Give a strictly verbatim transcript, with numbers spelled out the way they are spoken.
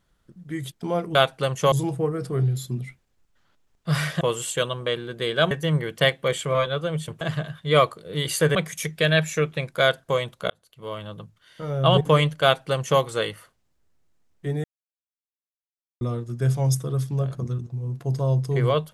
Büyük ihtimal Kartlarım çok uzun forvet oynuyorsundur. pozisyonum belli değil ama dediğim gibi tek başıma oynadığım için yok işte ama küçükken hep shooting guard, point guard gibi oynadım. Ha, Ama beni point guardlarım çok zayıf. beni yararlardı. Defans tarafında kalırdım. O pota altı olur. Pivot